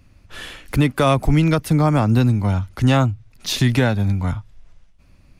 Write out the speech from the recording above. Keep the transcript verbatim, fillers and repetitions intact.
그러니까 고민 같은 거 하면 안 되는 거야. 그냥 즐겨야 되는 거야.